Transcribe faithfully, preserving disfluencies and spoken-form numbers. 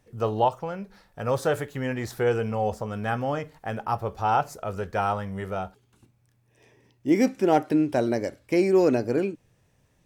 the Lachlan, and also for communities further north on the Namoi and upper parts of the Darling River. எகிப்து நாட்டின் தலைநகர் Cairo நகரில்